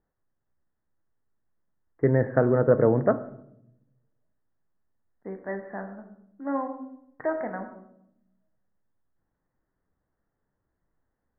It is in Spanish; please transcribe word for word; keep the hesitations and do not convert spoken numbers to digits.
¿Tienes alguna otra pregunta? Estoy pensando. No, creo que no.